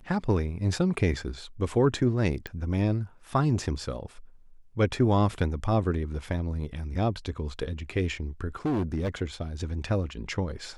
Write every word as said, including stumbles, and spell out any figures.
Happily, in some cases, before too late, the man finds himself, but too often the poverty of the family and the obstacles to education preclude the exercise of intelligent choice.